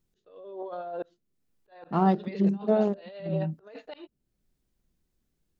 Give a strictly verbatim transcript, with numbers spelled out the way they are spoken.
pessoas, né, Ai, que talvez que não dá certo, mas tem